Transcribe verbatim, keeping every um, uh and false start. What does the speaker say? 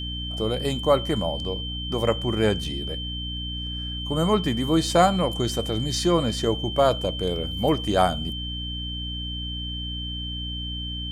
e in qualche modo dovrà pur reagire. Come molti di voi sanno, questa trasmissione si è occupata per molti anni